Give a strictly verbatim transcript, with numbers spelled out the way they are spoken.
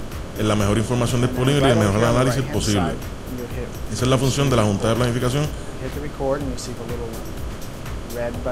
la mejor información disponible y el mejor análisis posible. Esa es la función de la Junta de Planificación.